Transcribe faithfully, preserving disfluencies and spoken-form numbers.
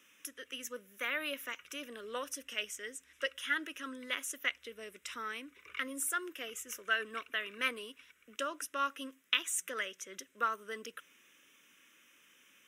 that these were very effective in a lot of cases, but can become less effective over time, and in some cases, although not very many, dogs barking escalated rather than decreased.